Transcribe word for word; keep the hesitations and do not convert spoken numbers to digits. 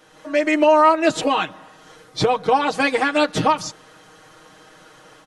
Maybe more on this one. So Gosvig having a tough